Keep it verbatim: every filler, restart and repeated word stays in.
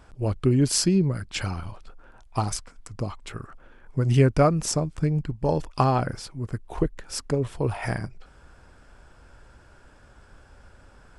"What do you see, my child?" asked the doctor, when he had done something to both eyes with a quick, skillful hand.